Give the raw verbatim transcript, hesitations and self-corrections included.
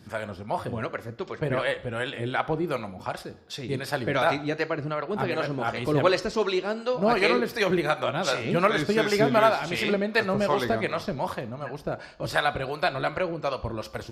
Para que no se moje. Bueno, perfecto. Pues pero pero, pero él, él ha podido no mojarse. Sí. Tiene esa libertad. Pero a ti ya te parece una vergüenza a que no se moje. Con lo cual estás obligando no, a que... No, yo no le estoy obligando a nada. ¿Sí? Yo no le estoy sí, obligando sí, a nada. A mí sí, simplemente no me gusta obligando. Que no se moje. No me gusta. O sea, la pregunta... No le han preguntado por los presupuestos